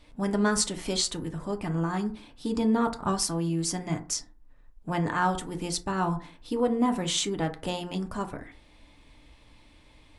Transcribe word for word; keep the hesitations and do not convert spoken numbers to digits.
When the master fished with hook and line, he did not also use a net. When out with his bow, he would never shoot at game in cover.